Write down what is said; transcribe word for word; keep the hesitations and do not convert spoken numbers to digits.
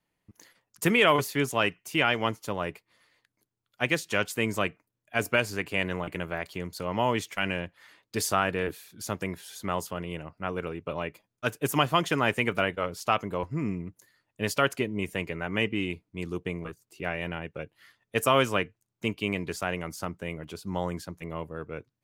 To me, it always feels like T I wants to like, I guess, judge things like as best as it can in like in a vacuum. So I'm always trying to decide if something smells funny, you know, not literally, but like it's, it's my function that I think of that I go stop and go, hmm. And it starts getting me thinking. That may be me looping with T I N I, but it's always like thinking and deciding on something or just mulling something over. But